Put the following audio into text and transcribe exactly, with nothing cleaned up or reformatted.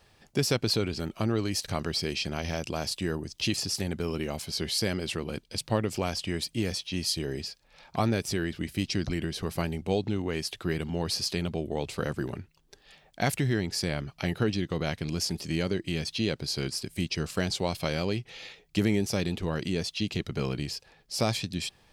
This episode is an unreleased conversation I had last year with Chief Sustainability Officer Sam Israelit as part of last year's E S G series. On that series, we featured leaders who are finding bold new ways to create a more sustainable world for everyone. After hearing Sam, I encourage you to go back and listen to the other E S G episodes that feature Francois Faeli, giving insight into our E S G capabilities, Sasha Duch-